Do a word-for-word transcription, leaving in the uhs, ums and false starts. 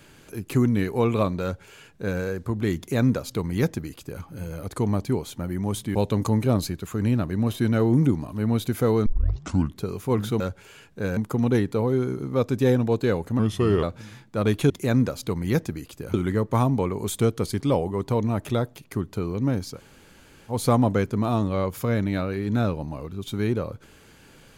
kunnig, åldrande eh, publik endast. De är jätteviktiga eh, att komma till oss. Men vi måste ju prata om konkurrenssituation innan. Vi måste ju nå ungdomar. Vi måste ju få en kultur. Folk som eh, kommer dit, det har ju varit ett genombrott i år kan man ju säga. Där det är kul endast. De är jätteviktiga. Du går på handboll och stötta sitt lag och ta den här klackkulturen med sig. Ha samarbete med andra föreningar i närområdet och så vidare.